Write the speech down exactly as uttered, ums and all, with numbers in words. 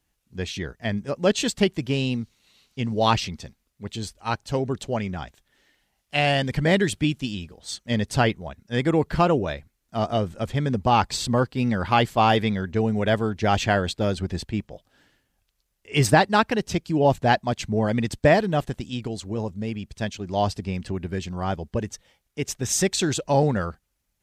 this year. And let's just take the game in Washington, which is October twenty-ninth. And the Commanders beat the Eagles in a tight one. And they go to a cutaway uh, of, of him in the box smirking or high-fiving or doing whatever Josh Harris does with his people. Is that not going to tick you off that much more? I mean, it's bad enough that the Eagles will have maybe potentially lost a game to a division rival, but it's it's the Sixers owner